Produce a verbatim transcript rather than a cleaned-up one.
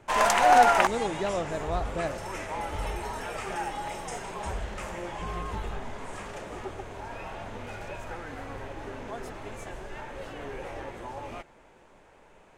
I like the little yellowhead a lot better.